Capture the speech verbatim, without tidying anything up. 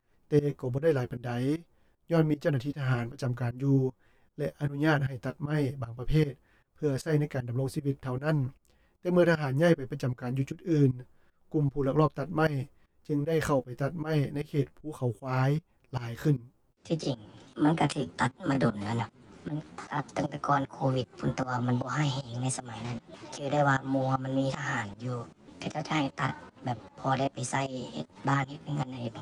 แต่ก็บ่ได้หลายปานใดย้อนมีเจ้าหน้าที่ทหารประจำการอยู่และอนุญาตให้ตัดไม้บางประเภทเพื่อใช้ในการดำรงชีวิตเท่านั้นแต่เมื่อทหารย้ายไปประจำการอยู่จุดอื่นกลุ่มผู้ลักลอบตัดไม้จึงได้เข้าไปตัดไม้ในเขตภูเขาควายหลายขึ้นที่จริงมันก็ถูกตัดมาดนแล้วนะมันตัดตั้งแต่ก่อนโควิดพุ่นตัวมันบ่ให้แหงในสมัยนั้นคือได้ว่ามัวมันมีทหารอยู่เขาเจ้าให้ตัดแบบพอได้ไปใส่บ้านเฮ็ดงานให้